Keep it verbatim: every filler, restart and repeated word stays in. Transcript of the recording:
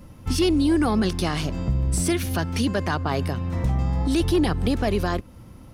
ये new normal क्या है सिर्फ वक्त ही बता पाएगा, लेकिन अपने परिवार